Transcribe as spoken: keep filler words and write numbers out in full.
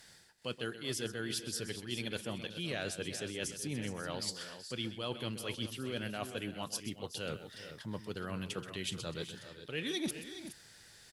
But there is a very specific reading of the film that he has that he said he hasn't seen anywhere else, but he welcomes, like he threw in enough that he wants people to come up with their own interpretations of it. But I do think it's